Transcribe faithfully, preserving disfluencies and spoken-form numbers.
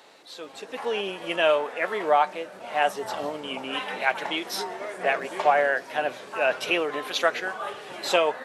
So typically, you know, every rocket has its own unique attributes that require kind of uh, tailored infrastructure. So